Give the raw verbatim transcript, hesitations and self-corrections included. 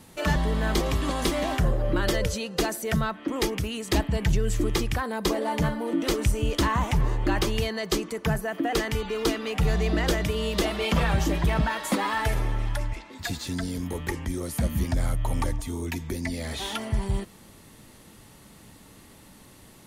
Jiga say my prudies got the juice fruity canabuela na muduzi. I got the energy to cause a felony the way me kill the melody. Baby girl shake your backside. Chichi nyimbo baby osavina konga tioli benyash.